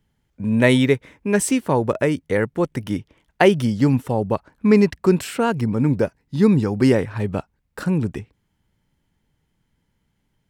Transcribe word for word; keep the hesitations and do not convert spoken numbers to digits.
ꯅꯩꯔꯦ! ꯉꯁꯤ ꯐꯥꯎꯕ ꯑꯩ ꯑꯦꯌꯔꯄꯣꯔꯠꯇꯒꯤ ꯑꯩꯒꯤ ꯌꯨꯝ ꯐꯥꯎꯕ ꯃꯤꯅꯤꯠ ꯀꯨꯟꯊ꯭ꯔꯥꯒꯤ ꯃꯅꯨꯡꯗ ꯌꯨꯝ ꯌꯧꯕ ꯌꯥꯏ ꯍꯥꯏꯕ ꯈꯪꯂꯨꯗꯦ꯫